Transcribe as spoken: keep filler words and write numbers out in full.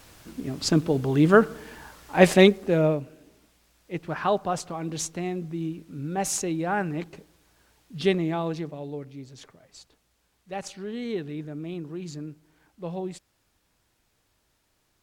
you know, simple believer, I think the, it will help us to understand the messianic genealogy of our Lord Jesus Christ. That's really the main reason the Holy Spirit